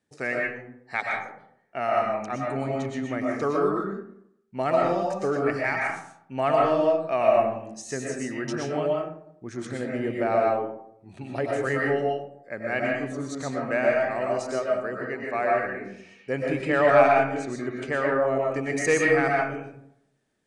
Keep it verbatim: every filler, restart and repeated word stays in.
thing happen. Um, I'm going to do my third monologue, third and a half monologue um, since the original one, which was going to be about Mike Vrabel and Matt Eberflus coming back and all this stuff, and Vrabel getting fired. And then Pete Carroll happened, so we did a Carroll one. Then Nick Saban happened.